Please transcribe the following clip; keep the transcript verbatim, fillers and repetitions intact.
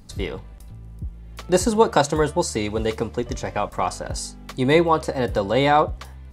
view. This is what customers will see when they complete the checkout process. You may want to edit the layout,